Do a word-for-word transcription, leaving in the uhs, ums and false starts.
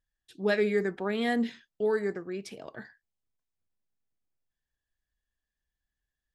whether you're the brand or you're the retailer.